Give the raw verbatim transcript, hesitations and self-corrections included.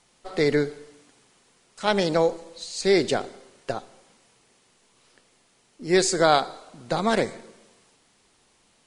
っている神の聖者だ。イエスが黙れ